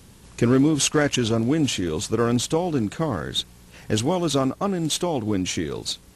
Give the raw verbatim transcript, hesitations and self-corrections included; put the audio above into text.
can remove scratches on windshields that are installed in cars, as well as on uninstalled windshields.